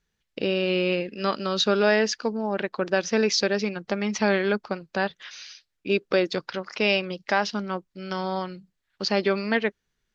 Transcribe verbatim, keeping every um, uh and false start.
Eh, no, no solo es como recordarse la historia, sino también saberlo contar. Y pues yo creo que en mi caso no, no, o sea, yo me recuerdo